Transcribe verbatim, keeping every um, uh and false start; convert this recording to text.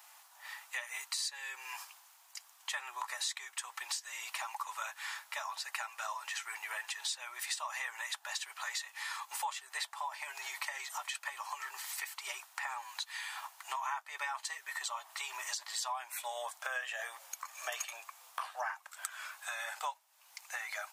Yeah, it's um, generally will get scooped up into the cam cover, get onto the cam belt and just ruin your engine. So if you start hearing it, it's best to replace it. Unfortunately, this part here in the U K, I've just paid one hundred and fifty-eight pounds. Not happy about it because I deem it as a design flaw of Peugeot making crap. Uh, but there you go.